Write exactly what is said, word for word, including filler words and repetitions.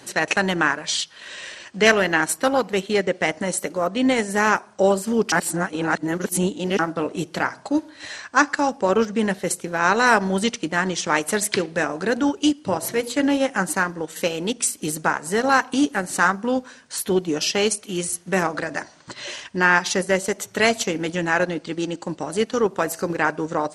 Svetlane Maraš. Delo je nastalo dve hiljade petnaeste. godine za ozvučna i mladine Šambl i Traku, a kao porudžbina festivala Muzički dani Švajcarske u Beogradu i posvećena je ansamblu Feniks iz Bazela i ansamblu Studio šest iz Beograda. Na šezdeset trećoj međunarodnoj tribini kompozitora u poljskom gradu Vroclavu